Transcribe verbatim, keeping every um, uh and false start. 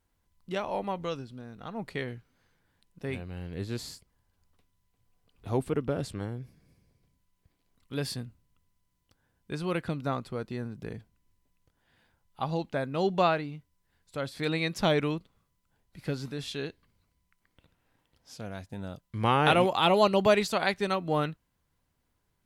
Yeah, all my brothers, man. I don't care. They, yeah, man. It's just hope for the best, man. Listen, this is what it comes down to at the end of the day. I hope that nobody starts feeling entitled because of this shit. Start acting up. My, I don't. I don't want nobody to start acting up. One.